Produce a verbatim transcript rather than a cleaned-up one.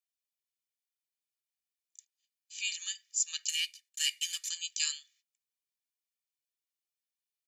Фильмы смотреть про инопланетян.